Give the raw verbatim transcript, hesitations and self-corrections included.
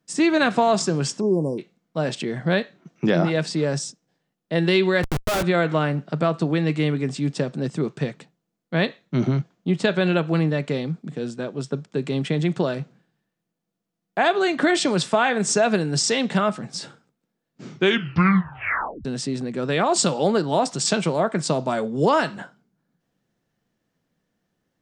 Stephen F. Austin was three and eight last year, right? Yeah. In the F C S. And they were at the five-yard line about to win the game against U T E P, and they threw a pick, right? Mm-hmm. U T E P ended up winning that game because that was the, the game-changing play. Abilene Christian was five and seven in the same conference. They beat in a season ago. They also only lost to Central Arkansas by one.